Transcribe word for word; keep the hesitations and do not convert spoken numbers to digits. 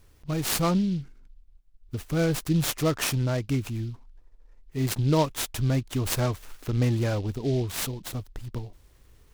My son, the first instruction I give you is not to make yourself familiar with all sorts of people.